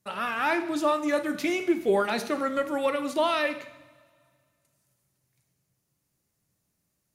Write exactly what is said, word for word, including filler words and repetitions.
I was on the other team before, and I still remember what it was like.